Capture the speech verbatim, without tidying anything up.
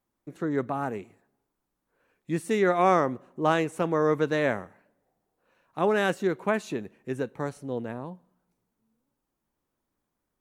through your body. You see your arm lying somewhere over there. I want to ask you a question. Is it personal now?